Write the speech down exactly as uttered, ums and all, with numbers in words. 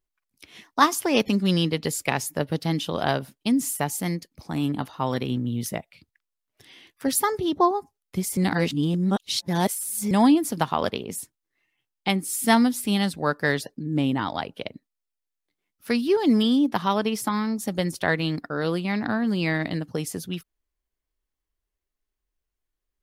Lastly, I think we need to discuss the potential of incessant playing of holiday music. For some people, this is the annoyance of the holidays, and some of Santa's workers may not like it. For you and me, the holiday songs have been starting earlier and earlier in the places we